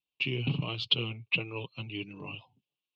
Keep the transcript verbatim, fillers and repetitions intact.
Gear, Firestone, General and Uniroyal.